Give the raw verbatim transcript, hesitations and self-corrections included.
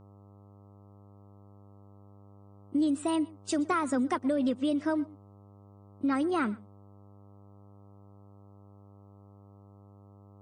Nhìn xem, chúng ta giống cặp đôi điệp viên không? Nói nhảm.